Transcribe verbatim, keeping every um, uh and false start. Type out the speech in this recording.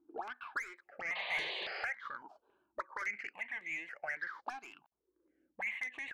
or treat coronavirus infections, according to interviews and a study. Researchers